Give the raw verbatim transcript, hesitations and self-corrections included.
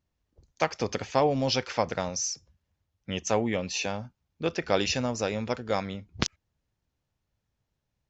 Tak to trwało może kwadrans. Nie całując się, dotykali się nawzajem wargami.